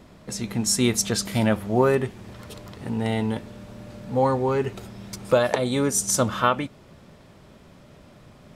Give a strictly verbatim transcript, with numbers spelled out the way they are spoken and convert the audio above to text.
As you can see, it's just kind of wood and then more wood, but I used some hobby